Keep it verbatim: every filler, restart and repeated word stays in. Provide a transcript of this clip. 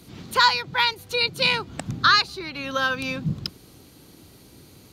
Tell your friends too, too. I sure do love you.